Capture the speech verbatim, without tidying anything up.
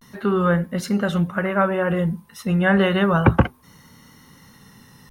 Defektu duen ezintasun paregabearen seinale ere bada.